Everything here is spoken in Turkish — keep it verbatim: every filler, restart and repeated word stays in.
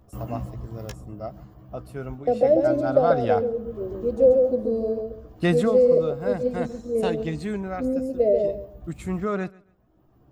sabah sekiz arasında. Atıyorum bu işe gidenler var ya. Gece okulu. Gece, gece okulu. He, he. Sen gece üniversitesi üçüncü öğretim